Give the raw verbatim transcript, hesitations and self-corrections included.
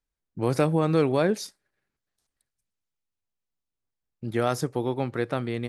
¿Vos estás jugando el Wilds? Yo hace poco compré también